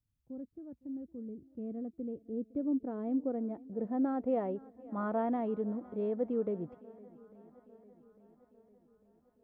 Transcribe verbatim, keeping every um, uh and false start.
കുറച്ചു വർഷങ്ങൾക്കുള്ളിൽ കേരളത്തിലെ ഏറ്റവും പ്രായം കുറഞ്ഞ ഗൃഹനാഥയായി മാറാനായിരുന്നു രേവതിയുടെ വിധി.